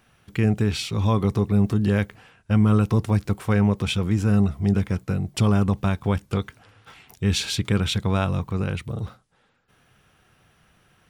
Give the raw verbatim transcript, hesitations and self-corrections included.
És a hallgatók nem tudják, emellett ott vagytok folyamatos a vizen, mind a ketten családapák vagytok, és sikeresek a vállalkozásban.